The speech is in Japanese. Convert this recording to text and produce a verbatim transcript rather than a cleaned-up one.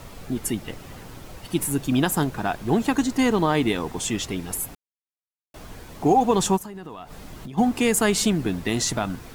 について、引き続き皆さんからよんひゃくじ程度のアイデアを募集しています。ご応募の詳細などは日本経済新聞電子版